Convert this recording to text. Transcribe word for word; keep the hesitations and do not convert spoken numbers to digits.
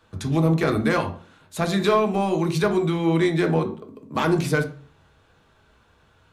두 분 함께 하는데요. 사실 저 뭐 우리 기자분들이 이제 뭐 많은 기사를